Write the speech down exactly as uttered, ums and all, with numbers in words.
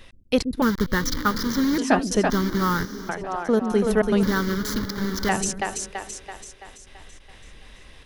It is one of the best houses in the south, said Danglars, flippantly throwing down the receipt on his desk.